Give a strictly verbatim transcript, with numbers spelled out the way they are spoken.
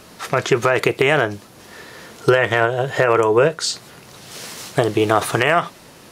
once you break it down and learn how, how it all works. That'll be enough for now.